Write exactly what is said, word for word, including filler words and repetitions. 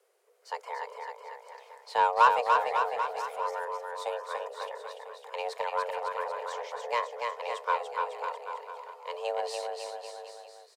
sectarian. So Rafi Rafi Rafi Rafi was the former Sunni prime minister, and he was going to run against Muslim institutions again, and he was probably, probably, probably, and he was.